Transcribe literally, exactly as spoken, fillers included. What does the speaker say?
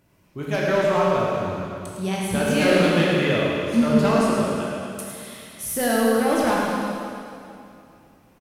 We've got Girls Rock Up. Yes, That's we do. That's kind of a big deal. So tell us about that. So, Girls Rock